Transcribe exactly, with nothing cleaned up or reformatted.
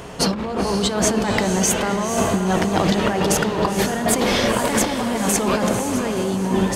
Zhovor bohužel se tak nestalo, umělkyně odřekla i tiskovou konferenci a tak jsme mohli naslouchat pouze jejímu